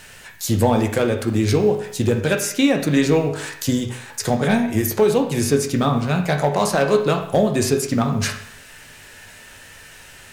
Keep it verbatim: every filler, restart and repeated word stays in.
qui vont à l'école à tous les jours, qui viennent pratiquer à tous les jours, qui... Tu comprends? Et c'est pas eux autres qui décident ce qu'ils mangent. Hein? Quand on passe à la route, là, on décide ce qu'ils mangent.